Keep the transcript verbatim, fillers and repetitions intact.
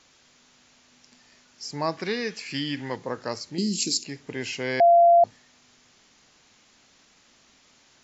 Смотреть фильмы про космических пришельцев.